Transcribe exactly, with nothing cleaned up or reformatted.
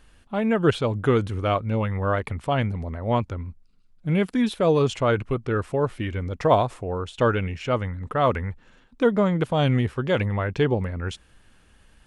I never sell goods without knowing where I can find them when I want them, and if these fellows try to put their forefeet in the trough or start any shoving and crowding, they're going to find me forgetting my table manners.